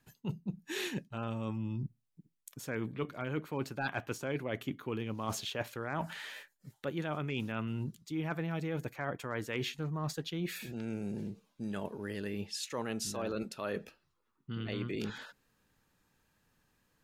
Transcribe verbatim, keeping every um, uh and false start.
um, so look, I look forward to that episode where I keep calling him Master Chef throughout. But you know what I mean? Um, do you have any idea of the characterization of Master Chief? Mm, not really. Strong and silent no. type, mm-hmm. maybe.